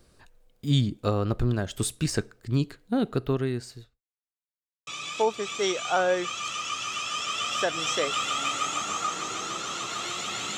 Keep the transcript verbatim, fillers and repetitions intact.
И э, напоминаю, что список книг, э, которые... four fifty oh seventy-six